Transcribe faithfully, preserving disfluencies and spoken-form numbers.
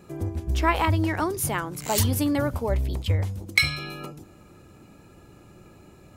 Try adding your own sounds by using the record feature.